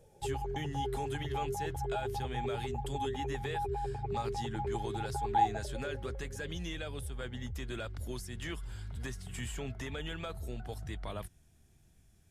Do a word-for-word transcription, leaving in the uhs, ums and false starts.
Unique en deux mille vingt-sept, a affirmé Marine Tondelier des Verts. Mardi, le bureau de l'Assemblée nationale doit examiner la recevabilité de la procédure de destitution d'Emmanuel Macron portée par la